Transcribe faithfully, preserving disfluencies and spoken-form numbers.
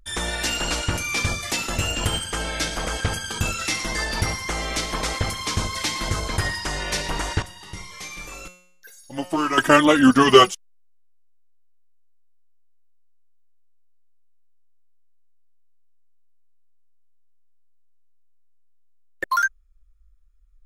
I'm afraid I can't let you do that.